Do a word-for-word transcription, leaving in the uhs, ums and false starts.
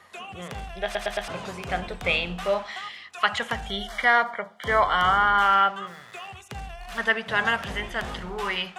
da, da, da, da così tanto tempo faccio fatica proprio a, ad abituarmi alla presenza altrui.